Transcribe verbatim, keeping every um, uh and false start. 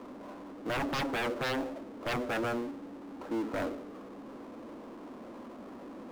one four four four one seven three five.